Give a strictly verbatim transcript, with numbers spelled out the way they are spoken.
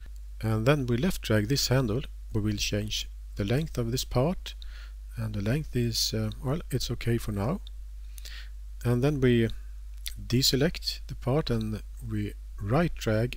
And then we left drag this handle. We will change the length of this part, and the length is uh, well, it's okay for now. And then we deselect the part and we right drag